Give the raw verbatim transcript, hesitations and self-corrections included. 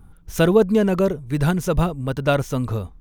सर्वज्ञनगर विधानसभा मतदारसंघ